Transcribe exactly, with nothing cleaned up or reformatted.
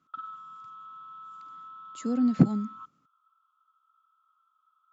черный фон